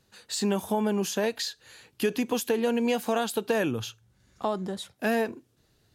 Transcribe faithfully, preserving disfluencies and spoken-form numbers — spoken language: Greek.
συνεχόμενου σεξ και ο τύπος τελειώνει μία φορά στο τέλος. Όντως. Ε,